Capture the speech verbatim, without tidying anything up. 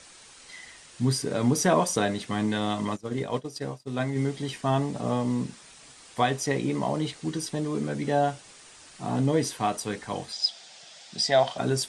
Muss, äh, muss ja auch sein. Ich meine, äh, man soll die Autos ja auch so lang wie möglich fahren, ähm, weil es ja eben auch nicht gut ist, wenn du immer wieder äh, neues Fahrzeug kaufst. Ist ja auch alles